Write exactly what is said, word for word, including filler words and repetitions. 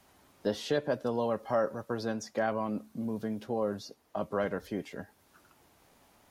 The ship at the lower part represents Gabon moving towards a brighter future.